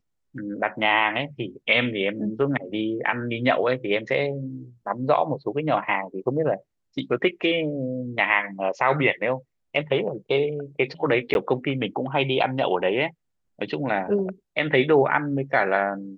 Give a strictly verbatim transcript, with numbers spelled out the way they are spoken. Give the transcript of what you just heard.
Ừ, đặt nhà hàng ấy thì em thì Ừ. em suốt ngày đi ăn đi nhậu ấy thì em sẽ nắm rõ một số cái nhà hàng, thì không biết là chị có thích cái nhà hàng ờ, sao biển đấy không? Em thấy ở cái cái chỗ đấy kiểu công ty mình cũng hay đi ăn nhậu ở đấy ấy. Nói chung là Ừ. em thấy đồ ăn với cả là